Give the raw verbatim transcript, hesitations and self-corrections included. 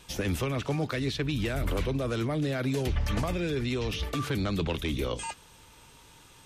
en zonas como Calle Sevilla, Rotonda del Balneario, Madre de Dios y Fernando Portillo.